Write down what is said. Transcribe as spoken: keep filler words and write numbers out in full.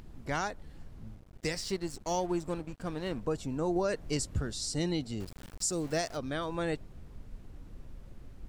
got, that shit is always going to be coming in. But you know what? It's percentages. So that amount of money